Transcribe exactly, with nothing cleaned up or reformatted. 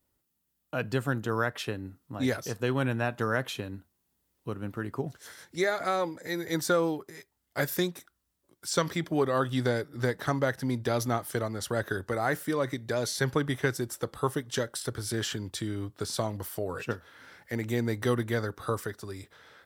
a different direction. Like yes. if they went in that direction, would have been pretty cool. Yeah. Um, and, and so I think some people would argue that, that Come Back to Me does not fit on this record, but I feel like it does simply because it's the perfect juxtaposition to the song before it. Sure. And again, they go together perfectly.